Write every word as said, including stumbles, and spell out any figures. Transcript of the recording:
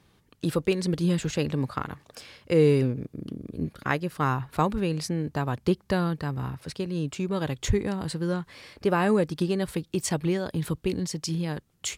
i forbindelse med de her socialdemokrater. Øh, en række fra fagbevægelsen, der var digtere, der var forskellige typer redaktører osv. Det var jo, at de gik ind og fik etableret en forbindelse de her